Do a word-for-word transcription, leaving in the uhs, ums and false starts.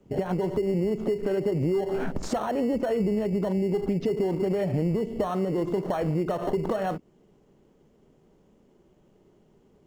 क्या दोस्तों ये न्यूज किस तरह से जियो सारी की सारी दुनिया की कंपनी को पीछे छोड़ते हुए हिंदुस्तान में दोस्तों फाइव जी का खुद का